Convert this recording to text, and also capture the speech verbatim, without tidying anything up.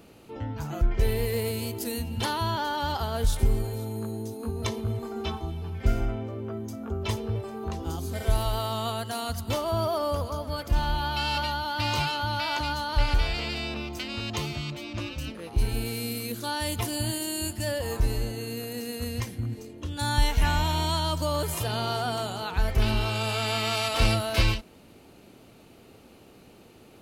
ዓበይትና ኣሽቱ ኣኽራናት ጎቦታት ርኢኻ ይትገብር ናይ ሓጎስ